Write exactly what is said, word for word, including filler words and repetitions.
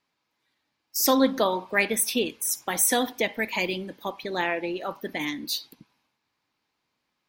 Solid Gold Greatest Hits by self-deprecating the popularity of the band.